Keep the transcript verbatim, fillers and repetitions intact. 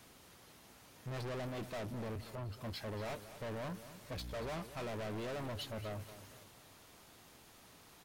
Més de la meitat del fons conservat, però, es troba a l'abadia de Montserrat.